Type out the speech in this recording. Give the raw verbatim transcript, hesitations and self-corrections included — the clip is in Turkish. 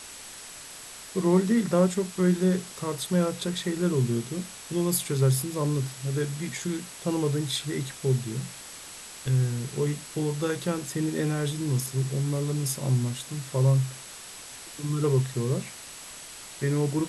Rol değil, daha çok böyle tartışma yaratacak şeyler oluyordu. Bunu nasıl çözersiniz anlatın. Ya da bir şu tanımadığın kişiyle ekip ol diyor. Ee, o oradayken senin enerjin nasıl, onlarla nasıl anlaştın falan, bunlara bakıyorlar. Benim o grup